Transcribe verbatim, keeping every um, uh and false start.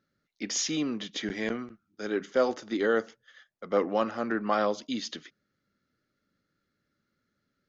It seemed to him that it fell to the earth about one hundred miles east of him.